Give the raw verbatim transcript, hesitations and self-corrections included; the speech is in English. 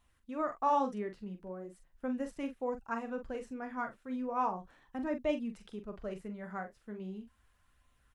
You are all dear to me, boys. From this day forth I have a place in my heart for you all, and I beg you to keep a place in your hearts for me.